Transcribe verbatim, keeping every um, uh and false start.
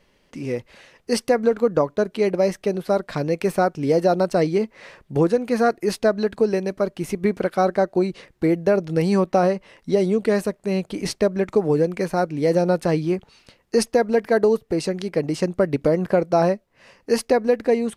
है। इस टैबलेट को डॉक्टर की एडवाइस के अनुसार खाने के साथ लिया जाना चाहिए। भोजन के साथ इस टैबलेट को लेने पर किसी भी प्रकार का कोई पेट दर्द नहीं होता है, या यूँ कह सकते हैं कि इस टैबलेट को भोजन के साथ लिया जाना चाहिए। इस टैबलेट का डोज पेशेंट की कंडीशन पर डिपेंड करता है। इस टैबलेट का यूज़